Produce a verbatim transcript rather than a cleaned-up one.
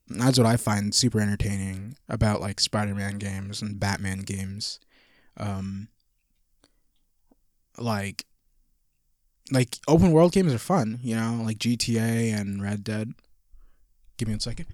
That's what I find super entertaining about like Spider-Man games and Batman games. Um, like, like open world games are fun, you know, like G T A and Red Dead. Give me a second.